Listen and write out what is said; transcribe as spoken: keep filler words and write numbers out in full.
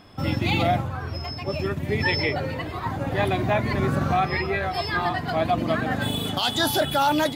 जो है वो तुरंत फ्री देके क्या लगता है कि नवी सरकार जी है अपना फायदा पूरा कर? अज सरकार ने